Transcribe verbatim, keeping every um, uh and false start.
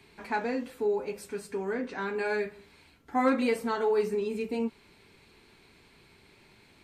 cupboard for extra storage. I know probably it's not always an easy thing.